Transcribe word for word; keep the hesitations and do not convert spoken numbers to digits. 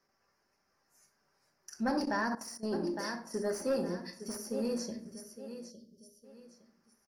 Money back, money back to the same destination, destination, destination.